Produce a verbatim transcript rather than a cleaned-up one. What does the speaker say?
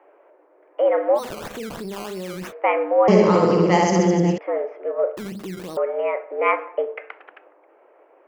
In a more scenario, we spend more than our investment and returns, we will eat our nest egg.